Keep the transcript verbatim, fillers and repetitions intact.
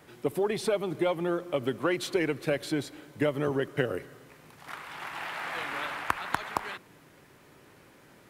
the forty-seventh governor of the great state of Texas, Governor Rick Perry.